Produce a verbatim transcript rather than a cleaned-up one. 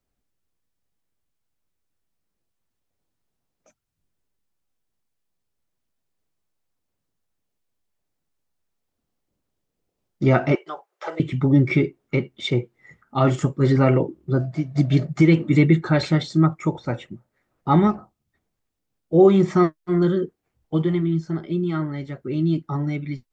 Ya etno tabii ki bugünkü et, şey avcı toplacılarla da di- di- bir, direkt birebir karşılaştırmak çok saçma. Ama o insanları o dönemin insanı en iyi anlayacak ve en iyi anlayabilecek